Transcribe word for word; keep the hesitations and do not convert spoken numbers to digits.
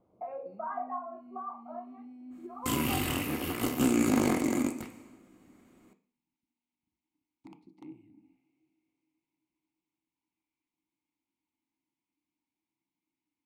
a five dollar slot onion. You're put it in.